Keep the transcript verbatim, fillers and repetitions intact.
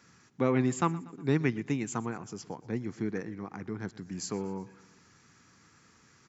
But when it's some, then when you think it's someone else's fault, then you feel that, you know, I don't have to be so